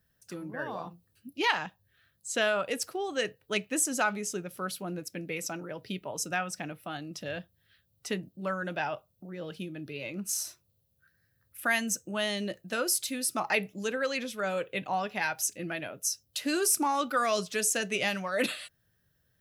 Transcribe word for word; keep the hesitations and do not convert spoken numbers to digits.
doing cool. very well. Yeah. So it's cool that like this is obviously the first one that's been based on real people. So that was kind of fun to to learn about real human beings. Friends, when those two small, I literally just wrote in all caps in my notes, two small girls just said the N-word.